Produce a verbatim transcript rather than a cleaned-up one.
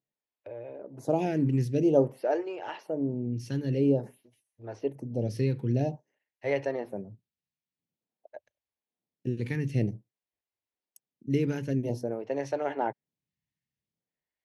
آآ بصراحة يعني بالنسبة لي لو تسألني أحسن سَنة ليّا في مسيرتي الدراسية كلّها هي تانية ثانوي. اللي كانت هنا. ليه بقى تانية ثانوي؟ تانية ثانوي إحنا ع